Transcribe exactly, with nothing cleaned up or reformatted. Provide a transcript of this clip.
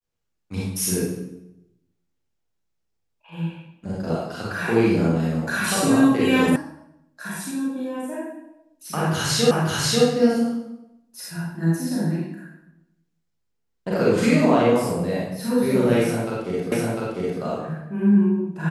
みっつ。なんか、かっこいい名前の、多分合ってるとカシオペヤ座？あ、違う。カシオあ、カシオペヤ座？違う。夏じゃないか。なんか冬もありますもんね。冬の大三角形とか、三角形とか。うん。